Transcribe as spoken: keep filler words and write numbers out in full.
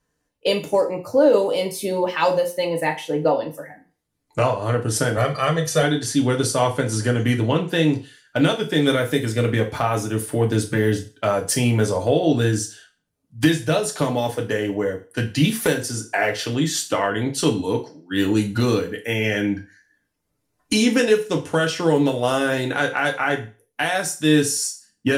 important clue into how this thing is actually going for him. Oh, one hundred percent. I'm, I'm excited to see where this offense is going to be. The one thing, another thing that I think is going to be a positive for this Bears uh, team as a whole is this does come off a day where the defense is actually starting to look really good. And even if the pressure on the line, I, I, I asked this